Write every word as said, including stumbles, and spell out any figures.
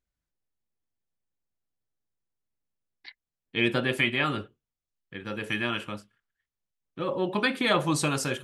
Ele tá defendendo? Ele tá defendendo as coisas? Ô, ô, Como é que é, funciona essa